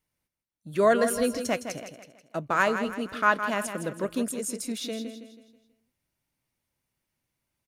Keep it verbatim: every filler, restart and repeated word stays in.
You're listening to Tech Tech, a bi-weekly podcast from the Brookings Institution